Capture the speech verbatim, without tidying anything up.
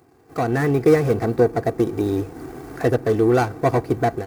ก่อนหน้านี้ก็ยังเห็นทำตัวปกติดีใครจะไปรู้ล่ะว่าเขาคิดแบบไหน